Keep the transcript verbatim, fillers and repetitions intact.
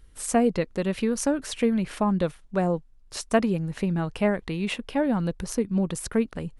say, Dick, that if you are so extremely fond of, well, studying the female character, you should carry on the pursuit more discreetly.